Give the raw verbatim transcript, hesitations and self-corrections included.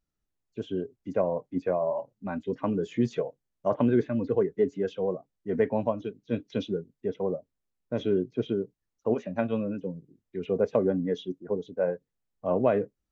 就是比较比较满足他们的需求，然后他们这个项目最后也被接收了，也被官方正正正式的接收了。但是就是和我想象中的那种，比如说在校园里面实习，或者是在呃外